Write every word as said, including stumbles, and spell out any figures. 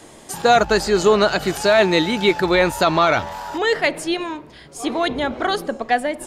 Старта сезона официальной лиги КВН «Самара». Мы хотим сегодня просто показать